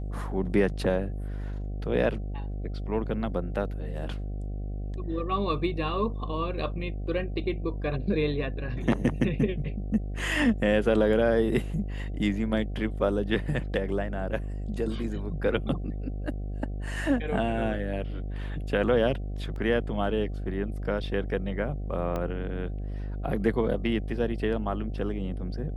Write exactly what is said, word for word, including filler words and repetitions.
Food भी अच्छा है, तो यार एक्सप्लोर करना बनता तो है यार। तो बोल रहा हूँ अभी जाओ और अपनी तुरंत टिकट बुक करा रेल यात्रा ऐसा लग रहा है इजी माई ट्रिप वाला जो है टैगलाइन आ रहा है, जल्दी से बुक करो। करो हाँ करो यार, चलो यार, शुक्रिया तुम्हारे एक्सपीरियंस का शेयर करने का। और आ, देखो अभी इतनी सारी चीज़ें मालूम चल गई हैं तुमसे,